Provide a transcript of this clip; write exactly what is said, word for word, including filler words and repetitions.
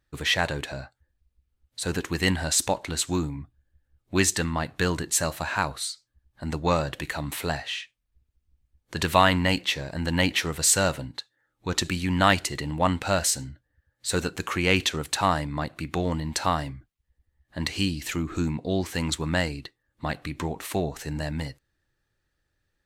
overshadowed her, so that within her spotless womb, wisdom might build itself a house, and the Word become flesh. The divine nature and the nature of a servant were to be united in one person, so that the Creator of time might be born in time, and he through whom all things were made might be brought forth in their midst.